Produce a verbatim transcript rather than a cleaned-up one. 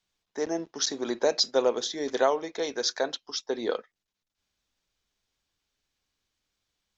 Tenen possibilitats d'elevació hidràulica i descans posterior.